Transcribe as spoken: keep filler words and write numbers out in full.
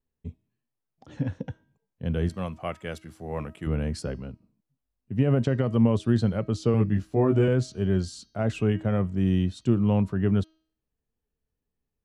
And uh, he's been on the podcast before on a Q and A segment. If you haven't checked out the most recent episode before this, it is actually kind of the student loan forgiveness